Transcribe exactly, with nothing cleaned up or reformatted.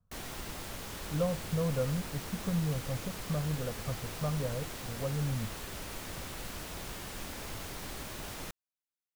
Lord Snowdon est plus connu en tant qu'ex-mari de la princesse Margaret du Royaume-Uni.